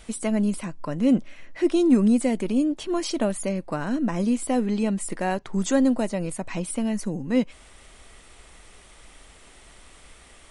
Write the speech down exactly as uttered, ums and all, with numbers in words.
일상은 이 사건은 흑인 용의자들인 티모시 러셀과 말리사 윌리엄스가 도주하는 과정에서 발생한 소음을